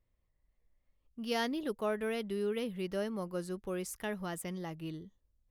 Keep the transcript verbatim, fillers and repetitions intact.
জ্ঞানী লোকৰ দৰে দুয়োৰে হৃদয় মগজু পৰিষ্কাৰ হোৱা যেন লাগিল